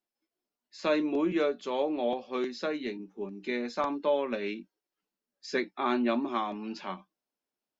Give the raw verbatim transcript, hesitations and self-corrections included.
細妹約左我去西營盤嘅三多利食晏飲下午茶